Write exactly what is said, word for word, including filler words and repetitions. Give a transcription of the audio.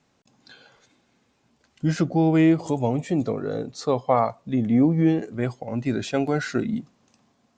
于是郭威和王峻等人策划立刘赟为皇帝的相关事宜。